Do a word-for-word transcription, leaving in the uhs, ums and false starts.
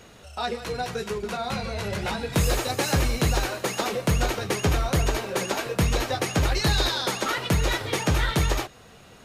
आहे कुणाचं योगदान लाल दिव्याच्या गाडीला आहे कुणाचं योगदान लाल दिव्याच्या गाडीला